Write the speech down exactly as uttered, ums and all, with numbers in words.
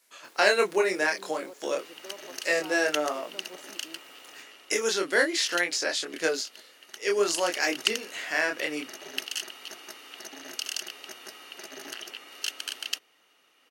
I ended up winning that coin flip. And then, um, it was a very strange session because it was like I didn't have any...